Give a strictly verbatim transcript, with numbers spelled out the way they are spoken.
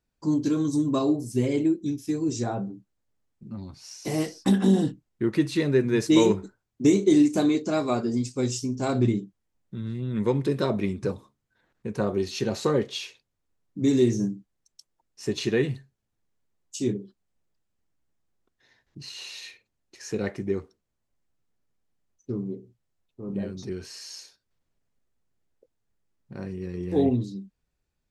encontramos um baú velho e enferrujado. Nossa. É, E o que tinha dentro desse baú? dentro, de- ele tá meio travado, a gente pode tentar abrir. Hum, vamos tentar abrir então. Tentar abrir. Tira a sorte? Beleza, Você tira aí? tiro. Ixi, o que será que deu? Deixa eu ver. Deixa eu dar Meu aqui. Deus. Ai, ai, ai. onze.